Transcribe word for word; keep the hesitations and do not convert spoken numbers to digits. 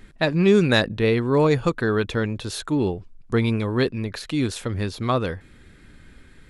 At noon that day, Roy Hooker returned to school, bringing a written excuse from his mother.